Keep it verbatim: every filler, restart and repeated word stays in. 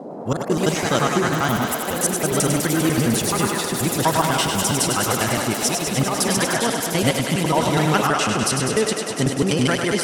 我有一个特别的答案，这个是pretty easy to do. You can all find options like that. And people all hearing one option, then we right here.